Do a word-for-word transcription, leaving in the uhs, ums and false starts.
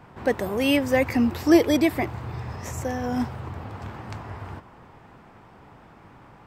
but the leaves are completely different. So